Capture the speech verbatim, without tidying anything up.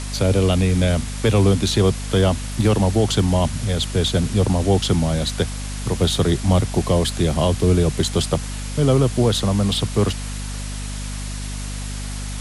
säädellä niin vedonlyöntisijoittaja Jorma Vuoksenmaa, E S P C:n Jorma Vuoksenmaa ja sitten professori Markku Kaustia Aalto-yliopistosta. Meillä Yle Puheessa on menossa pörs